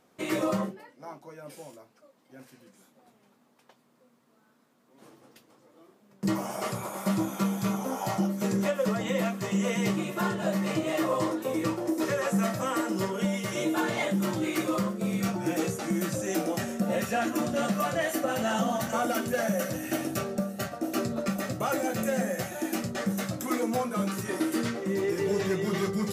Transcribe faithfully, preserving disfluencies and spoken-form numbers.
Là encore, il y a un pont là. Il y a un petit bip là. Et le loyer à payer, qui va le payer au Rio. Et les enfants nourris, qui va les nourrir au Rio. Excusez-moi, les jaloux ne connaissent pas la honte. À la terre, à la terre, tout le monde entier. Debout, debout, debout.